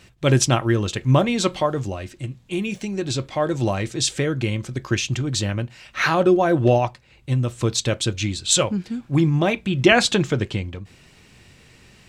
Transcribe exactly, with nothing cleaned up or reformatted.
but it's not realistic. Money is a part of life, and anything that is a part of life is fair game for the Christian to examine. How do I walk in the footsteps of Jesus? So mm-hmm. we might be destined for the kingdom,